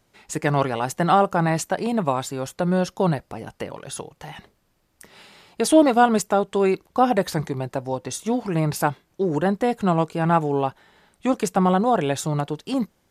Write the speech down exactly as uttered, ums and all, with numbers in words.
sekä norjalaisten alkaneesta invaasiosta myös konepajateollisuuteen. Ja Suomi valmistautui kahdeksankymmentävuotisjuhliinsa uuden teknologian avulla julkistamalla nuorille suunnatut